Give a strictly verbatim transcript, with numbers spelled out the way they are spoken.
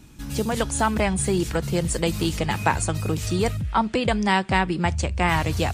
ជាមួយលោកសំរងស៊ីប្រធានស្ដីទីគណៈបកសង្គ្រោះជាតិអំពីដំណើរការវិមជ្ឈការរយៈ